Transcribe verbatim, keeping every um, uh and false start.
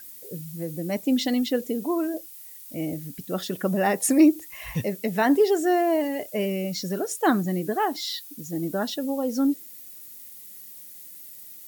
ובאמת עם שנים של תרגול, ופיתוח של קבלה עצמית, הבנתי שזה, שזה לא סתם, זה נדרש, זה נדרש עבור האיזון.